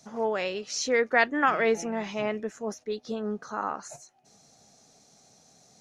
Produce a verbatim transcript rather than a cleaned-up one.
hallway. She regretted not raising her hand before speaking in class.